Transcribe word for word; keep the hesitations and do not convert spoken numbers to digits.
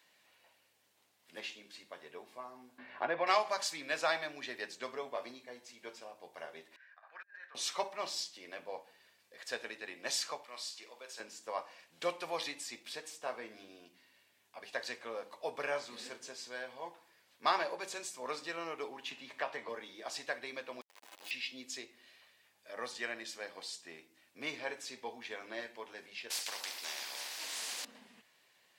V dnešním případě doufám. A nebo naopak svým nezájmem může věc dobrou a vynikající docela popravit. A podle této schopnosti, nebo chcete-li tedy neschopnosti obecenstva, dotvořit si představení, abych tak řekl, k obrazu srdce svého, máme obecenstvo rozděleno do určitých kategorií. Asi tak dejme tomu číšníci rozděleny své hosty. My herci bohužel ne podle výše stropitného.